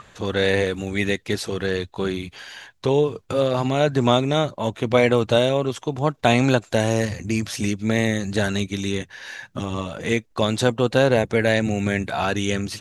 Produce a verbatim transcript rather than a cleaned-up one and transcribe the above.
सो रहे हैं, मूवी देख के सो रहे हैं कोई। तो अ, हमारा दिमाग ना ऑक्यूपाइड होता है और उसको बहुत टाइम लगता है डीप स्लीप में जाने के लिए। अ, एक कॉन्सेप्ट होता है rapid eye movement, R E M,